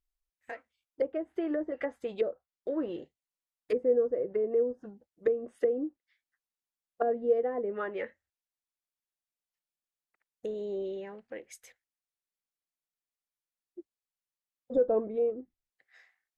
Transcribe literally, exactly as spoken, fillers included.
¿De qué estilo es el castillo? Uy, ese no sé, de Neuschwanstein, Baviera, Alemania. Y vamos por este. Yo también.